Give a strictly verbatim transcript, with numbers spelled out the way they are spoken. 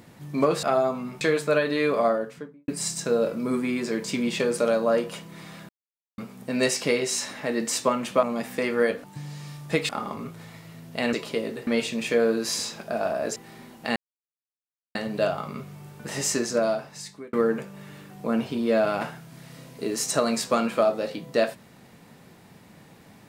Most um, pictures that I do are tributes to movies or T V shows that I like. In this case, I did SpongeBob, one of my favorite pictures, um, and as a kid, animation shows, uh, and, and um, this is uh, Squidward when he uh, is telling SpongeBob that he def